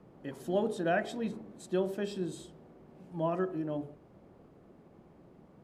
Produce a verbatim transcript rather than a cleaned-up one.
It floats, it actually still fishes moderate, you know,